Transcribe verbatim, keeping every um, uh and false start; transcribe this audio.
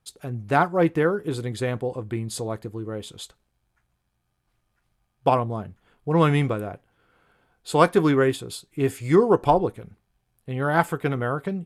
And that right there is an example of being selectively racist. Bottom line. What do I mean by that? Selectively racist. If you're Republican and you're African American,